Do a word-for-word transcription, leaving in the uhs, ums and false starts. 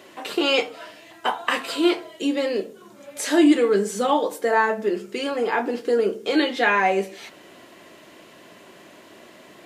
I can't, I can't even tell you the results that I've been feeling. I've been feeling energized.